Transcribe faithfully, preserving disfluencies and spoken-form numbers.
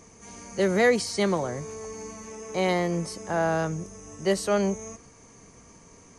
They're very similar. And um, this one